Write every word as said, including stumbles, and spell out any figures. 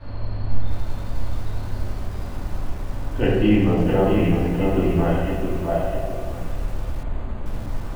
Какие настроения, какие знаете, знаете.